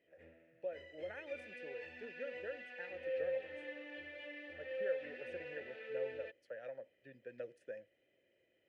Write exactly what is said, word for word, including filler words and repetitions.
But when I listen to it, dude, you're a very talented journalist. Like here, we, we're sitting here with no notes, right? I don't want to do the notes thing.